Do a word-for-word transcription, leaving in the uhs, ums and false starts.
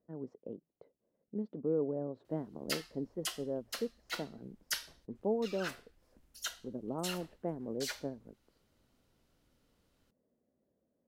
I was eight. Mister Burwell's family consisted of six sons and four daughters, with a large family of servants.